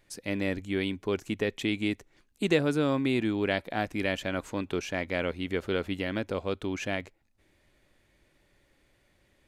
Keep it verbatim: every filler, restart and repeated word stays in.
az energiaimport kitettségét, idehaza a mérőórák átírásának fontosságára hívja fel a figyelmet a hatóság.